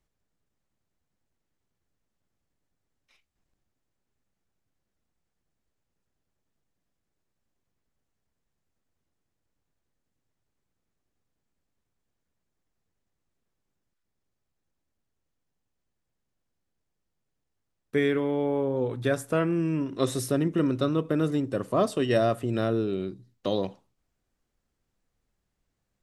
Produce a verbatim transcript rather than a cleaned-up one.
Pero ya están, o sea, están implementando apenas la interfaz o ya final todo.